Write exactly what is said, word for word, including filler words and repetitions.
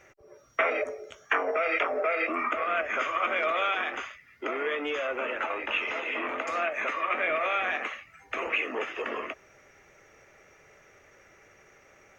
おいおい上に上がれ本気。おいおいおいポケモンとも